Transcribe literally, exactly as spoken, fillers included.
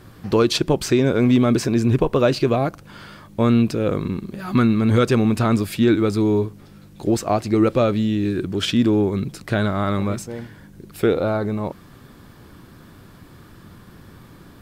Deutsch-Hip-Hop-Szene irgendwie mal ein bisschen in diesen Hip-Hop-Bereich gewagt. Und ähm, ja, man, man hört ja momentan so viel über so großartige Rapper wie Bushido und keine Ahnung was. Für, äh, genau.